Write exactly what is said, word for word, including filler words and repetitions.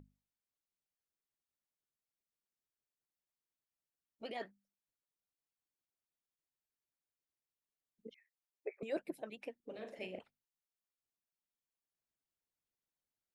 بجد؟ نيويورك في امريكا ولا بتهيألي؟